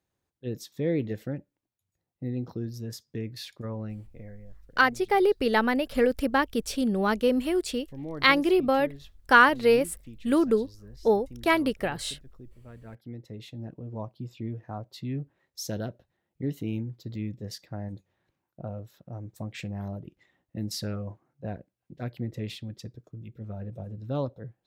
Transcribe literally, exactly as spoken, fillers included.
It's very different. It includes this big scrolling area for ଆଜିକାଲି images. ପିଲାମାନେ ଖେଳୁଥିବା କିଛି ନୂଆ ଗେମ୍ ହେଉଛି For more advanced Angry Bird, features, Car and Race, unique features Ludo such as this, O the team Candy developers Crush. typically provide documentation that will walk you through how to set up your theme to do this kind of um, functionality. And so that documentation would typically be provided by the developer.